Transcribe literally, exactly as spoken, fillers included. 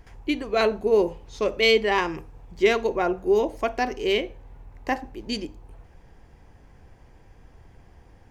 ɗiɗuɓal goo so ɓeydama jeegoɓal goo fotat e tati ɗiɗi